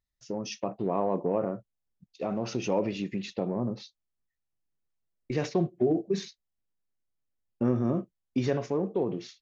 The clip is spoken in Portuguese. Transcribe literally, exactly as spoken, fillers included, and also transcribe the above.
espacial agora, a nossos jovens de vinte anos, já são poucos, aham, e já não foram todos.